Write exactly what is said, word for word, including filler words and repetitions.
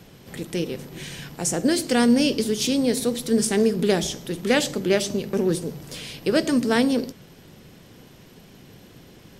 критериев. А с одной стороны, изучение, собственно, самих бляшек, то есть бляшка бляшни рознь. И в этом плане